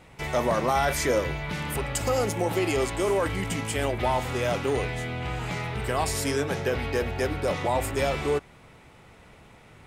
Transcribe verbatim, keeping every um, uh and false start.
of our live show. For tons more videos, go to our YouTube channel, Wild for the Outdoors. You can also see them at w w w dot wild for the outdoors dot com.